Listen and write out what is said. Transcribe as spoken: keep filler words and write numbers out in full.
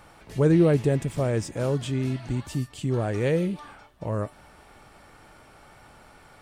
Whether you identify as L G B T Q I A or